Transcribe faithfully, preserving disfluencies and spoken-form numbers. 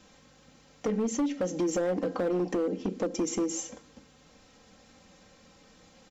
The research was designed according to hypothesis.